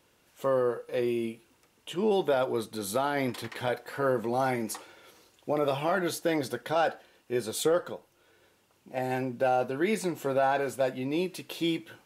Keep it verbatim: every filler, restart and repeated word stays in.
For a tool that was designed to cut curved lines, one of the hardest things to cut is a circle. And uh, the reason for that is that you need to keep